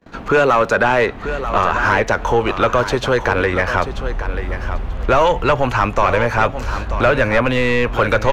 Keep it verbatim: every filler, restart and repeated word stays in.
เพื่อเราจะได้หายจากโควิดแล้วก็ช่วยๆกันเลยนะครับแล้วแล้วผมถามต่อได้ไหมครับแล้วอย่างนี้มันมีผลกระทบ